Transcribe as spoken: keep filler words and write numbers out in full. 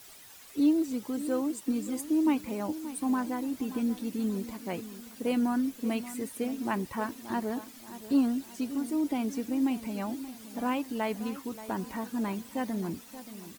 इं जिगुजौ स्निजिस्नि मायथाइयाव समाजारि दैदेनगिरिनि थाखाय रेमन मैगसेसे बान्था आरो इं जिगुजौ दाइनजिब्रै मायथाइयाव राइट लाइवलिहुड बान्था होनाय जादोंमोन।